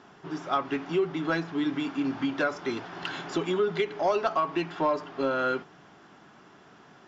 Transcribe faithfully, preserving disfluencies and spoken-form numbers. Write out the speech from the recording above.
this update, your device will be in beta stage, so you will get all the update first uh,